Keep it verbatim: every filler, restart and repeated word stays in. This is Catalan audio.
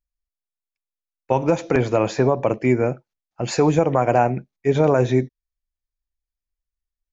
Poc després de la seva partida, el seu germà gran és elegit.